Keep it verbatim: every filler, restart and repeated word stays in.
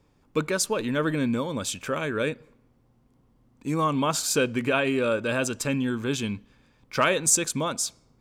But guess what? You're never going to know unless you try, right? Elon Musk said the guy uh, that has a ten-year vision, try it in six months.